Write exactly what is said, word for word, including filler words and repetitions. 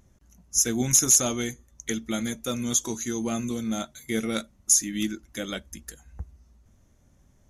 Según se sabe, el planeta no escogió bando en la Guerra Civil Galáctica.